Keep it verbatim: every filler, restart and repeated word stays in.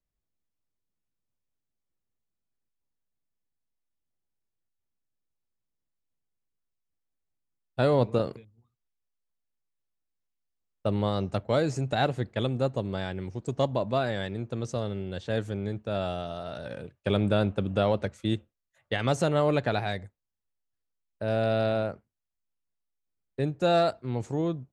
ايوه. طب طب ما انت كويس، انت عارف الكلام ده. طب ما يعني المفروض تطبق بقى. يعني انت مثلا شايف ان انت الكلام ده انت بتضيع وقتك فيه. يعني مثلا انا اقول لك على حاجه. آه... انت المفروض